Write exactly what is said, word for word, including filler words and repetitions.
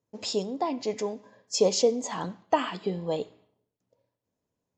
平淡之中却深藏大韵味。